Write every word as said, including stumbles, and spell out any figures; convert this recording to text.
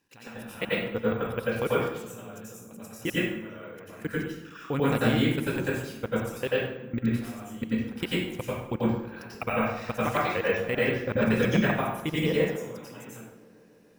was passiert, und daneben versetzt er sich über das Feld mit dem Paket verbunden hat. Aber was macht er? Der Termin aber fehlt jetzt.